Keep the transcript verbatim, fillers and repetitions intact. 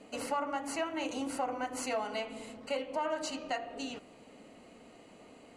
di formazione e informazione che il polo città attivo